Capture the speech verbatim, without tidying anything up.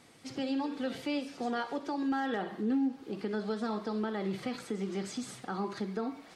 Expérimente le fait qu'on a autant de mal, nous, et que notre voisin a autant de mal à aller faire ces exercices, à rentrer dedans.